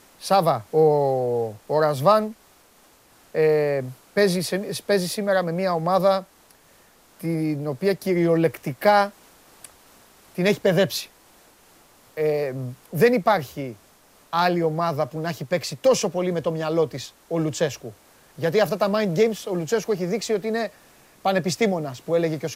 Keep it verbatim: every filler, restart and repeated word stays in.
Σάβα, ο, ο Ρασβάν ε, παίζει, παίζει σήμερα με μια ομάδα την οποία κυριολεκτικά την έχει παιδέψει. Ε, δεν υπάρχει άλλη ομάδα που να έχει παίξει τόσο πολύ με το μυαλό της ο Λουτσέσκου. Γιατί αυτά τα mind games ο Λουτσέσκου έχει δείξει ότι είναι πανεπιστήμονας, που έλεγε και ο